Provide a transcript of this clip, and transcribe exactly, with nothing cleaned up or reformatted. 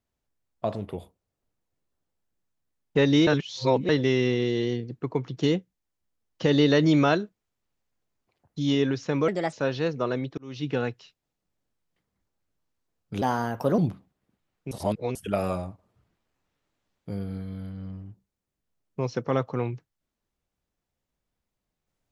À ton tour. Quel est, je sens bien, il est, il est peu compliqué. Quel est l'animal qui est le symbole de la sagesse dans la mythologie grecque? La colombe. Non, On- c'est la. euh, Non, c'est pas la colombe.